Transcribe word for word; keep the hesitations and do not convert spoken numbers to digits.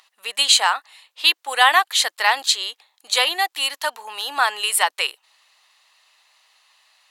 विदिशा ही पुराणा क्षत्रांची जैन तीर्थभूमी मानली जाते.